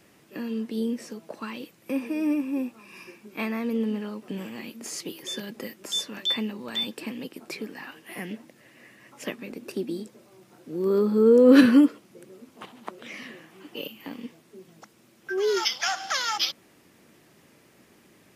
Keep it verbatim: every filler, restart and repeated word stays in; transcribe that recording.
um, being so quiet. And I'm in the middle of the night speak, so that's what, kind of why I can't make it too loud. And sorry for the T V. Woohoo! Okay, um.